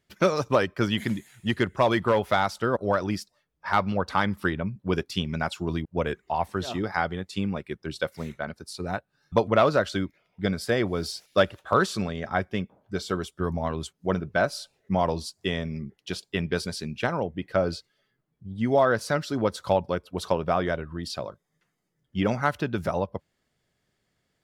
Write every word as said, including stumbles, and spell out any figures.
like, because you can you could probably grow faster, or at least have more time freedom with a team, and that's really what it offers yeah. you, having a team. Like, it, there's definitely benefits to that. But what I was actually going to say was, like, personally, I think the service bureau model is one of the best models in just in business in general, because you are essentially what's called like what's called a value-added reseller. You don't have to develop a